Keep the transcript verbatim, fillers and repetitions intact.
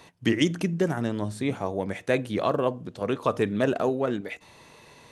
بعيد جدا عن النصيحة، هو محتاج يقرب بطريقة ما الأول،